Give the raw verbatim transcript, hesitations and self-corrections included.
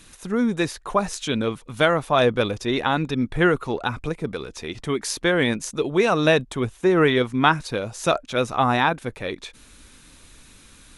through this question of verifiability and empirical applicability to experience that we are led to a theory of matter such as I advocate.